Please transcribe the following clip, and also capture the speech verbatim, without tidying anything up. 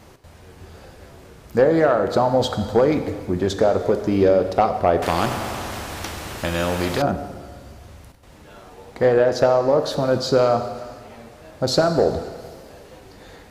There you are, it's almost complete. We just got to put the uh, top pipe on and then it'll be done. Okay, that's how it looks when it's uh, assembled.